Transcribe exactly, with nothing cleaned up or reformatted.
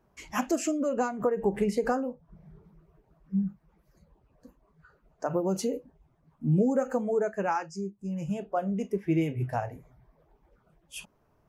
এত সুন্দর গান করে কোকিল সে কালো। তারপর বলছে মূরখ মূরখ রাজি কিনহে পণ্ডিত ফিরে ভিখারি।